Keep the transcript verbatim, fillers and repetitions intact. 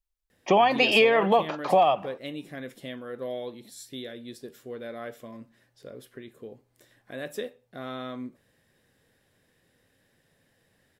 Join the Ear Look cameras, Club. But any kind of camera at all, you can see I used it for that iPhone, so that was pretty cool. And that's it. Um,